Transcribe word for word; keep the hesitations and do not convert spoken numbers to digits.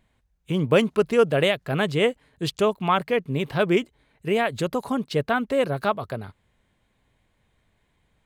ᱤᱧ ᱵᱟᱹᱧ ᱯᱟᱹᱛᱭᱟᱹᱣ ᱫᱟᱲᱮᱭᱟᱜ ᱠᱟᱱᱟ ᱡᱮ ᱥᱴᱚᱠ ᱢᱟᱨᱠᱮᱴ ᱱᱤᱛ ᱦᱟᱹᱵᱤᱡ ᱨᱮᱭᱟᱜ ᱡᱚᱛᱚ ᱠᱷᱚᱱ ᱪᱮᱛᱟᱱ ᱛᱮ ᱨᱟᱠᱟᱵ ᱟᱠᱟᱱᱟ !